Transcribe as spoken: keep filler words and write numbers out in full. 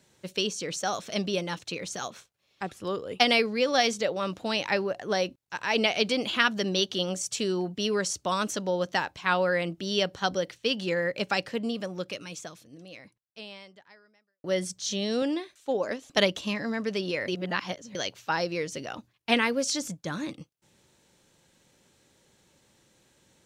to face yourself and be enough to yourself. Absolutely. And I realized at one point, I w- like I, I didn't have the makings to be responsible with that power and be a public figure if I couldn't even look at myself in the mirror. And I remember it was June fourth, but I can't remember the year. Even that hit like five years ago. And I was just done.